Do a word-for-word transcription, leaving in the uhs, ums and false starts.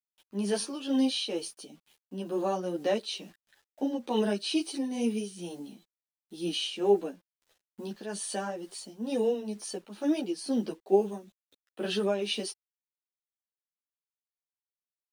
незаслуженное счастье, небывалая удача, умопомрачительное везение. Еще бы! Ни красавица, ни умница по фамилии Сундукова, проживающая